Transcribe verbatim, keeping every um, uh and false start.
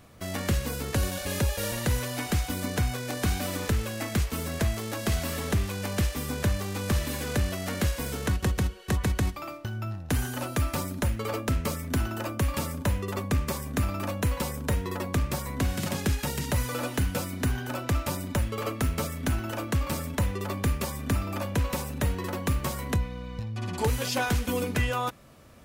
شمدون بیان